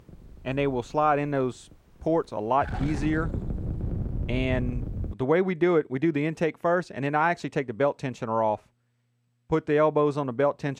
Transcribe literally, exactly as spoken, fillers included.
and they will slide in those ports a lot easier. And the way we do it, we do the intake first, and then I actually take the belt tensioner off, put the elbows on the belt tensioner